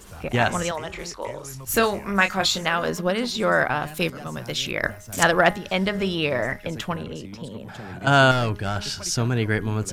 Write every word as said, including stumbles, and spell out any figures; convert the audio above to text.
yes. at one of the elementary schools. So my question now is, what is your uh, favorite moment this year? Now that we're at the end of the year in twenty eighteen. Oh gosh, so many great moments.